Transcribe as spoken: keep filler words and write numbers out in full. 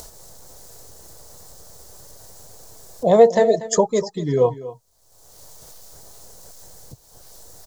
Evet evet, çok etkiliyor.